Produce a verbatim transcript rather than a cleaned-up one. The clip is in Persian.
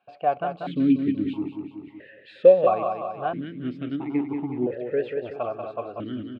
کردن سایت دوست. سایت من مثلا اگر بخوام وردپرس رو مثلا مثال بزنم